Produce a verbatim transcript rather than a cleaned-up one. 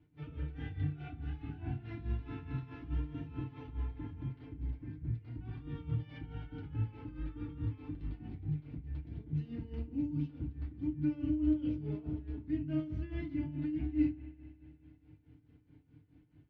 Viens danser, yon biki.